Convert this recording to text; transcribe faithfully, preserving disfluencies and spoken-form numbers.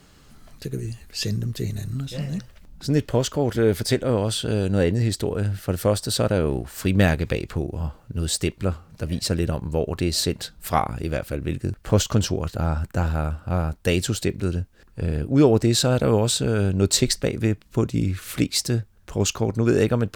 Så kan vi sende dem til hinanden og sådan, ja. Ikke? Sådan et postkort øh, fortæller jo også øh, noget andet historie. For det første, så er der jo frimærke bagpå og noget stempler, der viser lidt om, hvor det er sendt fra, i hvert fald hvilket postkontor, der, der har, har datostemplet det. Øh, Udover det, så er der jo også øh, noget tekst bagved på de fleste postkort. Nu ved jeg ikke, om et